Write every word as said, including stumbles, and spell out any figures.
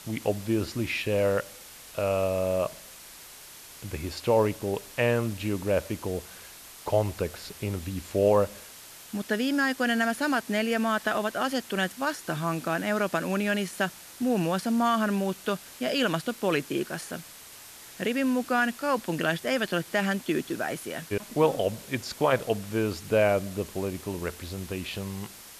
we obviously share uh, the historical and geographical context in V four. Mutta viime aikoina nämä samat neljä maata ovat asettuneet vastahankaan Euroopan unionissa muun muassa maahanmuutto- ja ilmastopolitiikassa. Rivin mukaan kaupunkilaiset eivät ole tähän tyytyväisiä. Well, it's quite obvious that the political representation